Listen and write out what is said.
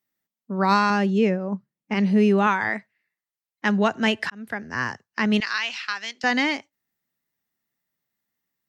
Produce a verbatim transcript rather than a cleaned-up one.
raw you and who you are and what might come from that. I mean, I haven't done it.